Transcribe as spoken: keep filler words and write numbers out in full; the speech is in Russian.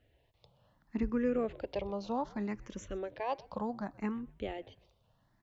регулировка тормозов электросамокат круга эм пять